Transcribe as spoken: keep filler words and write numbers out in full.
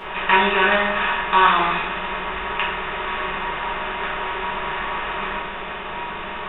I'm gonna um